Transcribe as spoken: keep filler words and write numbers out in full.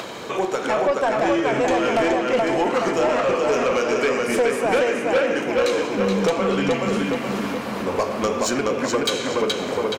Je n'ai pas pu